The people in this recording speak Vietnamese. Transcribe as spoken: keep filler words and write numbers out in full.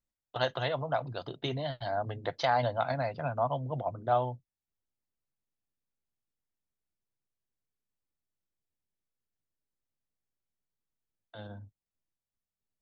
tôi thấy tôi thấy ông lúc nào cũng kiểu tự tin ấy hả, mình đẹp trai này nọ cái này chắc là nó không có bỏ mình đâu. Ừ.